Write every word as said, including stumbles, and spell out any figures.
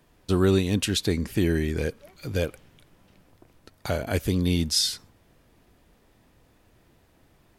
It's a really interesting theory that that I, I think needs